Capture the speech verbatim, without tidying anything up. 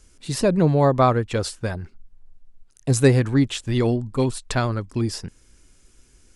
She said no more about it just then, as they had reached the old ghost town of Gleason.